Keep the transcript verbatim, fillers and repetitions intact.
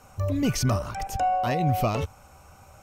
Mixmarkt. Einfach